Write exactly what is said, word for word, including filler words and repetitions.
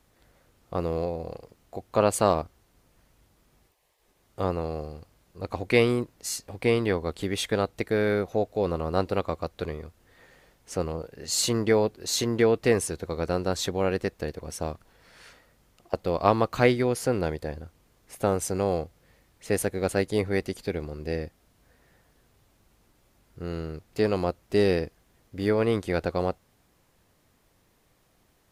あのーこっからさ、あのーなんか保険医、保険医療が厳しくなってく方向なのはなんとなく分かっとるんよ。その診療、診療点数とかがだんだん絞られてったりとかさ、あとあんま開業すんなみたいなスタンスの政策が最近増えてきとるもんで、うん、っていうのもあって、美容人気が高まっ